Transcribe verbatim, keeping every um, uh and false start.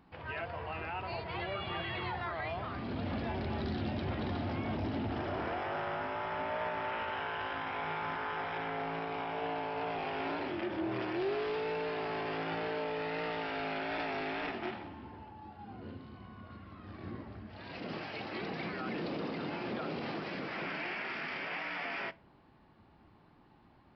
You have to let out on the board when you go over a hump.